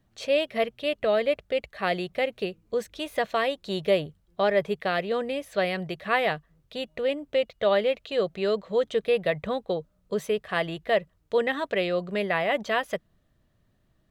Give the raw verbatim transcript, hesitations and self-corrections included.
छह घर के टॉयलेट पिट खाली करके उसकी सफाई की गई, और अधिकारियों ने स्वयं दिखाया, कि ट्विन पिट टॉयलेट के उपयोग हो चुके गड्ढों को, उसे खाली कर, पुनः प्रयोग में लाया जा सक